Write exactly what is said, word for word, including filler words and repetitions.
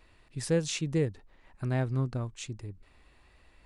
He says she did, and I have no doubt she did.